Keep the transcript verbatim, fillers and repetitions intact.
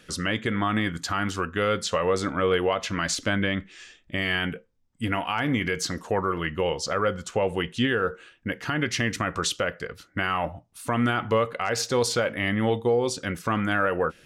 I was making money. The times were good. So I wasn't really watching my spending. And, you know, I needed some quarterly goals. I read the twelve week year and it kind of changed my perspective. Now, from that book, I still set annual goals. And from there, I worked